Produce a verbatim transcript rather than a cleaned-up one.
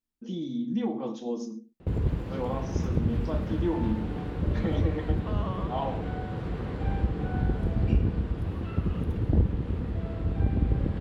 第六个桌子，所以我当时是连段第六名。然后，